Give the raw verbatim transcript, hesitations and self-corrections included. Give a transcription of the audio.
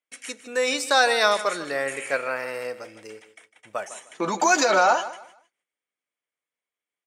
कितने ही सारे यहाँ पर लैंड कर रहे हैं बंदे, बट रुको जरा।